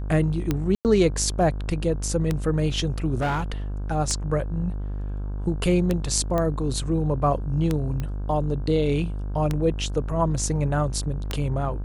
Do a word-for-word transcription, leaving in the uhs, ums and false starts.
and you really expect to get some information through that? Asked Breton, who came into Spargo's room about noon on the day on which the promising announcement came out.